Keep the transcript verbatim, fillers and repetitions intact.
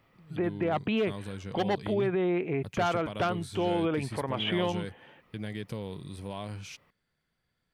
de, de a pie, cómo puede estar al tanto de la información. Jednak je to zvlášť